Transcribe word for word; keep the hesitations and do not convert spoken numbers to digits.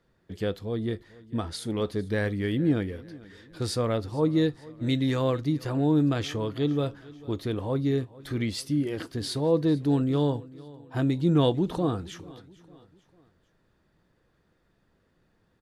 شرکت‌های محصولات دریایی می‌آید. خسارت‌های میلیاردی تمام مشاغل و هتل‌های توریستی، اقتصاد دنیا همگی نابود خواهند شد.